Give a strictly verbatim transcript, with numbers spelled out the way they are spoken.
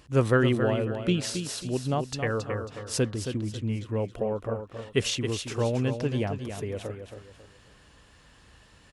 The very wild beasts would not tear her, said the huge Negro porter, if she was thrown into the amphitheatre.